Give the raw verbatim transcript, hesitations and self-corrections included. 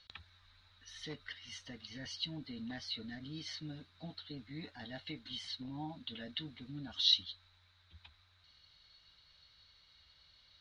Cette cristallisation des nationalismes contribue à l'affaiblissement de la double monarchie.